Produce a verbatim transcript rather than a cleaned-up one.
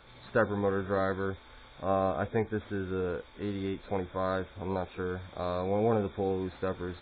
stepper motor driver. Uh, I think this is a eighty-eight twenty-five, I'm not sure. Uh, one of the pull steppers.